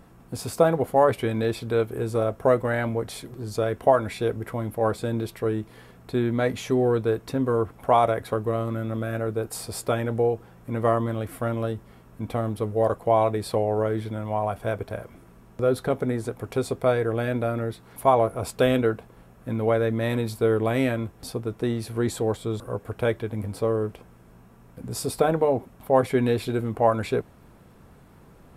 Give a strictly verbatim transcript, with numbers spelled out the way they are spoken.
The Sustainable Forestry Initiative is a program which is a partnership between forest industry to make sure that timber products are grown in a manner that's sustainable and environmentally friendly in terms of water quality, soil erosion, and wildlife habitat. Those companies that participate or landowners follow a standard in the way they manage their land so that these resources are protected and conserved. The Sustainable Forestry Initiative in partnership